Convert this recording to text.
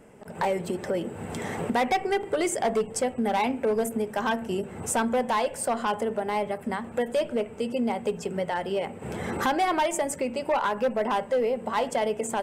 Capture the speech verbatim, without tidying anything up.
आयोजित हुई। बैठक में पुलिस अधीक्षक नारायण टोगस ने कहा कि सांप्रदायिक सौहार्द बनाए रखना प्रत्येक व्यक्ति की नैतिक जिम्मेदारी है। हमें हमारी संस्कृति को आगे बढ़ाते हुए भाईचारे के साथ